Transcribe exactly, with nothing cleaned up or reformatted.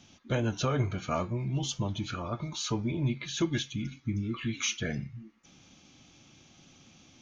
Bei einer Zeugenbefragung muss man die Fragen so wenig suggestiv wie möglich stellen.